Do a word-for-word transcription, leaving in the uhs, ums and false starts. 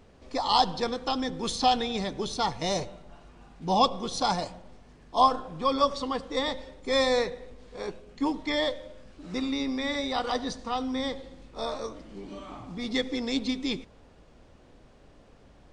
कि आज जनता में गुस्सा नहीं है, गुस्सा है, बहुत गुस्सा है। और जो लोग समझते हैं कि क्योंकि दिल्ली में या राजस्थान में बीजेपी नहीं जीती,